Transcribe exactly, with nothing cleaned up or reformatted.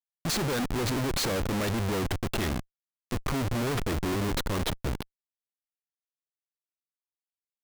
This event was in itself a mighty blow to the king. It proved more fatal in its consequence.